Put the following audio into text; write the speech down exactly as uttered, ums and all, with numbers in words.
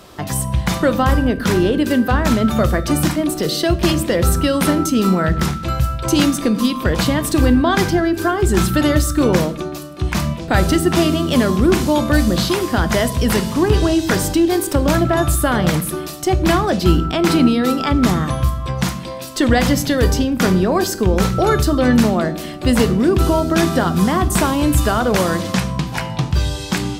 providing a creative environment for participants to showcase their skills and teamwork. Teams compete for a chance to win monetary prizes for their school. Participating in a Rube Goldberg machine contest is a great way for students to learn about science, technology, engineering, and math. To register a team from your school or to learn more, visit rube goldberg dot mad science dot org.